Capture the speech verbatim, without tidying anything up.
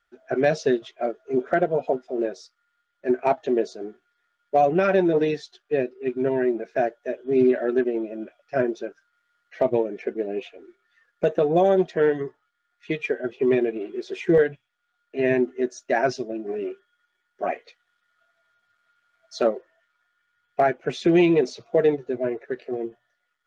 a message of incredible hopefulness and optimism, while not in the least bit ignoring the fact that we are living in times of trouble and tribulation. But the long-term future of humanity is assured, and it's dazzlingly bright. So by pursuing and supporting the divine curriculum,